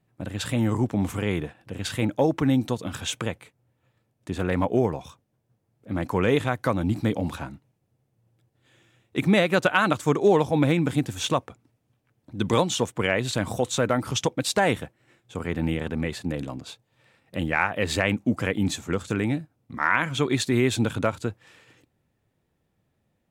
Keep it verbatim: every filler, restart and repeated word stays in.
Maar er is geen roep om vrede. Er is geen opening tot een gesprek. Het is alleen maar oorlog. En mijn collega kan er niet mee omgaan. Ik merk dat de aandacht voor de oorlog om me heen begint te verslappen. De brandstofprijzen zijn godzijdank gestopt met stijgen. Zo redeneren de meeste Nederlanders. En ja, er zijn Oekraïense vluchtelingen. Maar, zo is de heersende gedachte,